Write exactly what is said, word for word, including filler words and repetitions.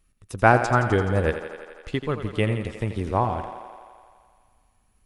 It's a bad time to admit it. People are beginning to think he's odd.